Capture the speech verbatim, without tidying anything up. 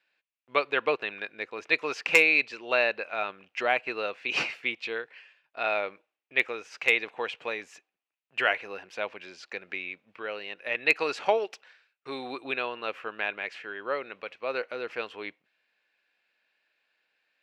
But they're both named Nicolas. Nicolas Cage led um, Dracula fe- feature. Um, Nicolas Cage, of course, plays Dracula himself, which is going to be brilliant. And Nicholas Hoult, who we know and love for Mad Max Fury Road and a bunch of other other films, will be